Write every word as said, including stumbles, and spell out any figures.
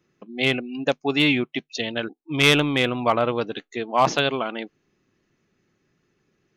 மேலும் இந்த புதிய யூடியூப் சேனல் மேலும் மேலும் வளருவதற்கு வாசகர்கள் அனைவரும்